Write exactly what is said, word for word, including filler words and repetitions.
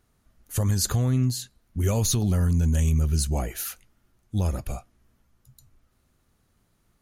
From his coins, we also learn the name of his wife, Laudapa.